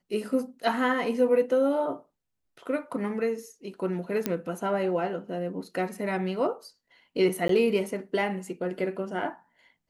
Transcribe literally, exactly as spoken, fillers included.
Y justo, ajá, y sobre todo, pues creo que con hombres y con mujeres me pasaba igual, o sea, de buscar ser amigos y de salir y hacer planes y cualquier cosa.